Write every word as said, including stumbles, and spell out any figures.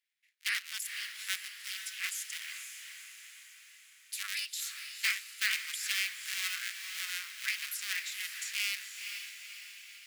That must be fucking fantastic. To reach that five percent or random selection of ten.